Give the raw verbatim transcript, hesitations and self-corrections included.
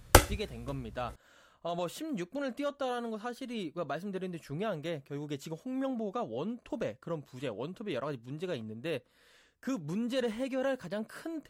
뛰게 된 겁니다. 어, 뭐, 십육 분을 뛰었다라는 거 사실이 말씀드리는데 중요한 게 결국에 지금 홍명보가 원톱에 그런 부재, 원톱에 여러 가지 문제가 있는데 그 문제를 해결할 가장 큰